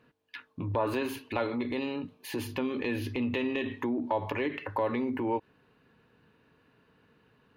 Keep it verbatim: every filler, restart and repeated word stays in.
Buzz's plug-in system is intended to operate according to a